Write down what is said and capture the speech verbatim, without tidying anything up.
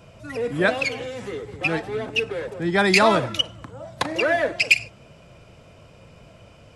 Yep. No, you gotta yell at him.